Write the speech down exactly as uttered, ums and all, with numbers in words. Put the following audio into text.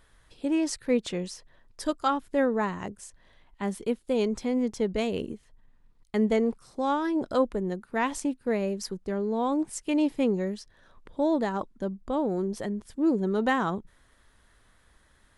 Hideous creatures took off their rags as if they intended to bathe, and then clawing open the grassy graves with their long skinny fingers, pulled out the bones and threw them about.